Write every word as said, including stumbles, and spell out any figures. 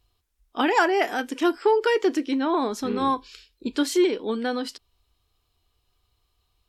あれあれあと脚本書いた時の、その、うん、愛しい女の人。